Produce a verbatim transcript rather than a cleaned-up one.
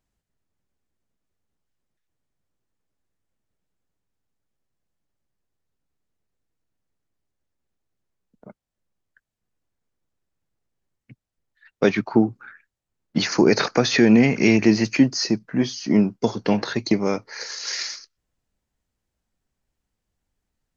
Bah, du coup, il faut être passionné et les études, c'est plus une porte d'entrée qui va